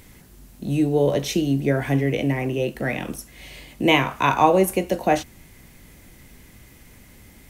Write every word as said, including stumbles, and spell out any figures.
you will achieve your one hundred ninety-eight grams. Now, I always get the question,